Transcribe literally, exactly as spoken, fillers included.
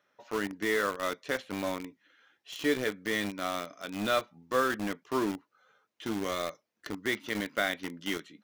offering their uh, testimony should have been uh, enough burden of proof to uh, convict him and find him guilty.